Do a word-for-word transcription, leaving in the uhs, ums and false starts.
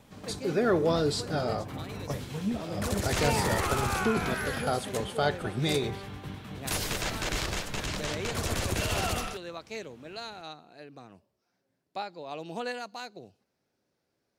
There was, uh, uh, I guess, uh, an improvement that Hasbro's factory made. Paco, a lo mejor era Paco.